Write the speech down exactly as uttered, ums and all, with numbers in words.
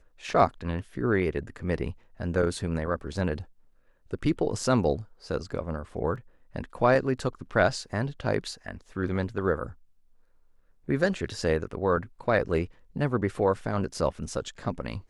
shocked and infuriated the committee and those whom they represented. The people assembled, says Governor Ford, and quietly took the press and types and threw them into the river. We venture to say that the word quietly never before found itself in such company.